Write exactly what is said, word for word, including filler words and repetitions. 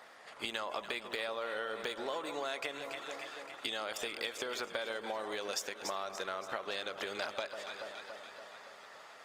you know, a big baler or a big loading wagon. You know, if they if there was a better, more realistic mod, then I would probably end up doing that. But